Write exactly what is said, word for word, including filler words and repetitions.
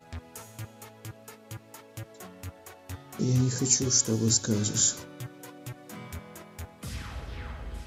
Я не хочу, что вы скажешь.